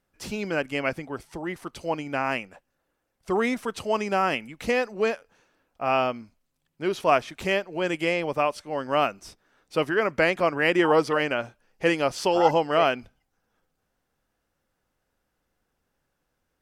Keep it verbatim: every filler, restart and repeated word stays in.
team in that game, I think, were three for twenty-nine. Three for twenty-nine. You can't win. Um, newsflash, you can't win a game without scoring runs. So if you're going to bank on Randy Arozarena hitting a solo home run.